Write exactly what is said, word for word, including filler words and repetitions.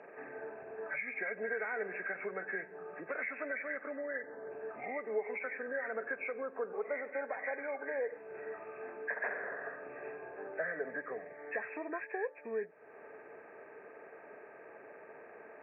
عزيزتي عيد ميلاد عالمي في كارفور ماركات، يبقى شوف لنا شويه بروموات غدوه خمسطاش بالمية على ماركات الشبويه الكل وتنجم تربح ثانيه وبلاك. اهلا بكم كارفور ماركات.